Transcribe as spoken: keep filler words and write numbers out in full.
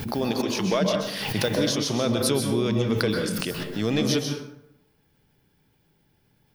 нікого не хочу бачити. І так вийшло, що в мене до цього були одні вокалістки. І вони вже